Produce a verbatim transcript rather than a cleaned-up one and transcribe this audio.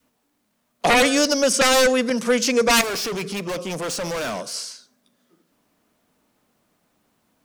Are you the Messiah we've been preaching about, or should we keep looking for someone else?